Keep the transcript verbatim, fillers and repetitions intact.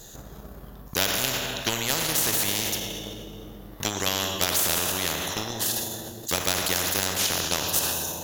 در این دنیای سفید بوران بر سر رویم کوفت و بر گردنم شلاق زد.